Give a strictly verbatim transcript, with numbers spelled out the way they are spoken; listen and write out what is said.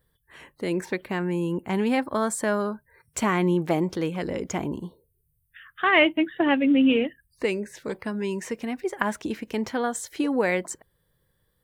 Thanks for coming. And we have also Tiny Bentley. Hello, Tiny. Hi, thanks for having me here. Thanks for coming. So can I please ask you if you can tell us a few words